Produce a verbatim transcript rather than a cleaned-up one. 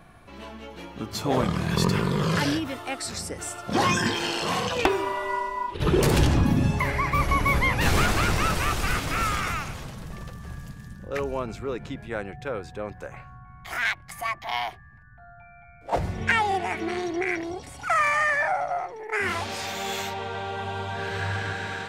The Toy Master. I need an exorcist. Little ones really keep you on your toes, don't they? Cocksucker. I love my mommy so much.